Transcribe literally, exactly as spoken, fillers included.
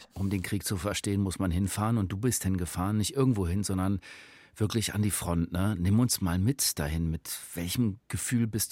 Um den Krieg zu verstehen, muss man hinfahren und du bist hingefahren, nicht irgendwo hin, sondern wirklich an die Front. Ne? Nimm uns mal mit dahin. Mit welchem Gefühl bist